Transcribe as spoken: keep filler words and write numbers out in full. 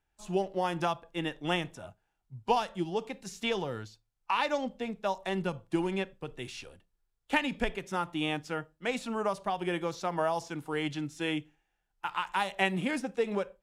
won't wind up in Atlanta. But you look at the Steelers, I don't think they'll end up doing it, but they should. Kenny Pickett's not the answer. Mason Rudolph's probably going to go somewhere else in free agency. I, I, and here's the thing with